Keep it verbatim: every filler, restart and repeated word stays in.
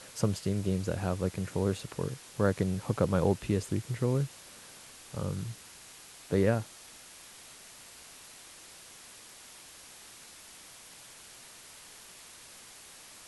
some Steam games that have like controller support, where I can hook up my old P S three controller. Um, but yeah.